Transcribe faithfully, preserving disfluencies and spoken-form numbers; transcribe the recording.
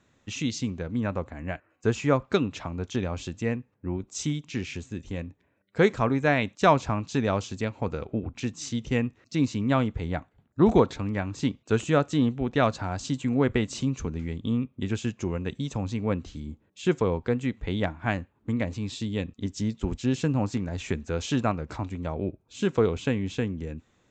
持续性的泌尿道感染则需要更长的治疗时间，如七至十四天。可以考虑在较长治疗时间后的五至七天进行尿液培养。如果呈阳性，则需要进一步调查细菌未被清除的原因，也就是主人的依从性问题，是否有根据培养和敏感性试验以及组织渗透性来选择适当的抗菌药物，是否有肾盂肾炎，